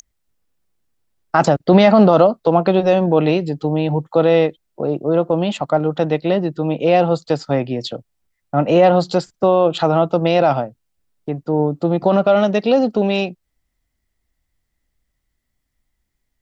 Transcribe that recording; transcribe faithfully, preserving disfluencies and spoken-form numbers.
আচ্ছা, তুমি এখন ধরো, তোমাকে যদি আমি বলি যে তুমি হুট করে ওই ওই রকমই সকালে উঠে দেখলে যে তুমি এয়ার হোস্টেস হয়ে গিয়েছো। কারণ এয়ার হোস্টেস তো সাধারণত মেয়েরা হয়, কিন্তু তুমি কোনো কারণে দেখলে যে তুমি